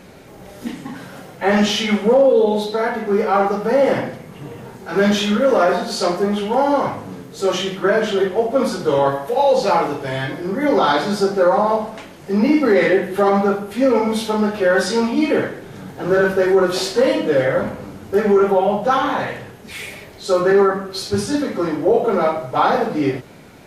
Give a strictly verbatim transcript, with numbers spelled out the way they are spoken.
And she rolls practically out of the van. And then she realizes something's wrong. So she gradually opens the door, falls out of the van, and realizes that they're all inebriated from the fumes from the kerosene heater. And that if they would have stayed there, they would have all died. So they were specifically woken up by the vehicle.